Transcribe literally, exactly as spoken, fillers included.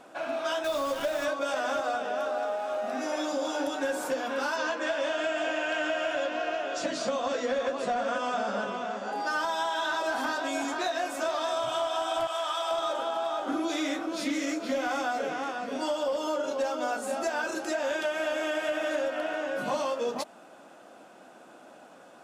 منو ببر مونس منه چشای تن مرهمی بذار روی این جیگر مردم از درده